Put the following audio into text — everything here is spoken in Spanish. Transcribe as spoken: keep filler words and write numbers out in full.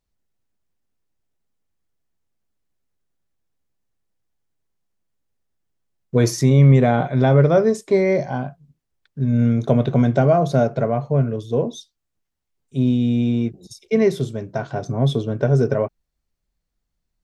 Pues sí, mira, la verdad es que, ah, mm, como te comentaba, o sea, trabajo en los dos y sí tiene sus ventajas, ¿no? Sus ventajas de trabajo.